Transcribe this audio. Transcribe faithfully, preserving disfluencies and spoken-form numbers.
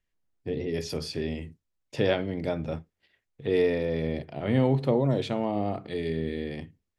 Sí, eso sí. Sí, a mí me encanta. Eh, a mí me gusta una que se llama eh,